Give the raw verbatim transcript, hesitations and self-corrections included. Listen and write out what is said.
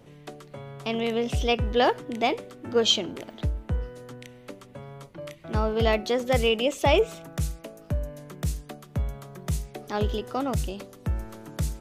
and we will select blur, then Gaussian blur. Now we will adjust the radius size. Now click on OK.